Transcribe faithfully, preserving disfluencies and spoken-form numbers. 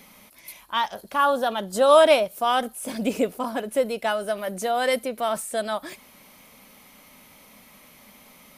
A causa maggiore, forza di forze di causa maggiore ti possono